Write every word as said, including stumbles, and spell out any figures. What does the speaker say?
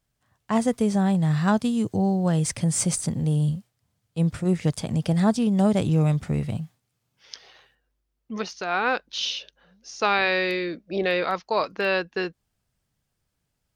As a designer, how do you always consistently improve your technique, and how do you know that you're improving? Research. So, you know, I've got the the